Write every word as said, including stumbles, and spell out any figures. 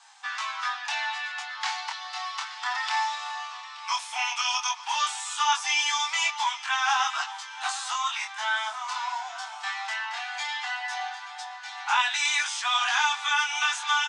No fundo do poço sozinho me encontrava, na solidão. Ali eu chorava nas madrugadas.